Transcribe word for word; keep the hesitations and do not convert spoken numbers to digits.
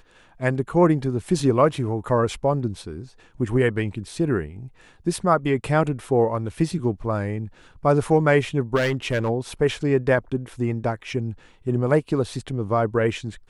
And according to the physiological correspondences which we have been considering, this might be accounted for on the physical plane by the formation of brain channels specially adapted for the induction in a molecular system of vibrations